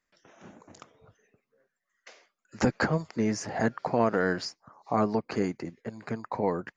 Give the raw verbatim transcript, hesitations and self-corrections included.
The company's headquarters are located in Concord,